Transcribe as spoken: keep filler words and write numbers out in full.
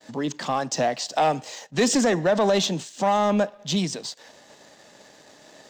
brief context. Um, this is a revelation from Jesus.